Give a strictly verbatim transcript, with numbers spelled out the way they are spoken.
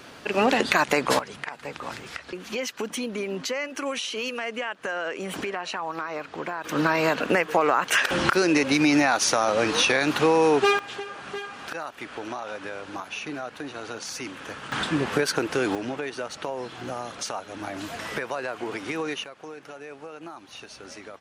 Categoric, categoric. Ești puțin din centru și imediat inspiri așa un aer curat, un aer nepoluat. Când e dimineața în centru, traficul mare de mașini, atunci se simte. Lucrez în Târgu Mureș, dar stau la țară mai mult. Pe Valea Gurghirului și acolo, într-adevăr, n-am ce să zic.